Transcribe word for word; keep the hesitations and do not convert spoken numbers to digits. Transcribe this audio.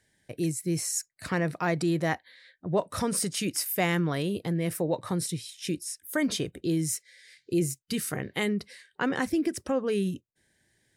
is this kind of idea that what constitutes family and therefore what constitutes friendship is is different. And I mean, I think it's probably